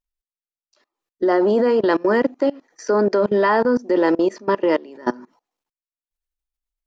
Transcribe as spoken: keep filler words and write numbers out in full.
La vida y la muerte son dos lados de la misma realidad.